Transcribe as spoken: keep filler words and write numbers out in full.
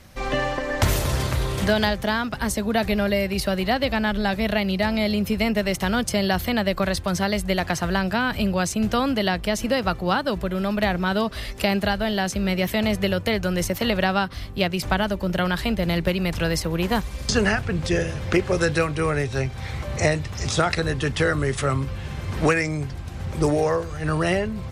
Donald Trump asegura que no le disuadirá de ganar la guerra en Irán el incidente de esta noche en la cena de corresponsales de la Casa Blanca en Washington, de la que ha sido evacuado por un hombre armado que ha entrado en las inmediaciones del hotel donde se celebraba y ha disparado contra un agente en el perímetro de seguridad. winning the war in Iran.